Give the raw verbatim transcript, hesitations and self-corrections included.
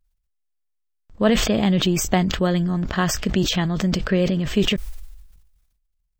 What if the energy spent dwelling on the past could be channeled into creating a future?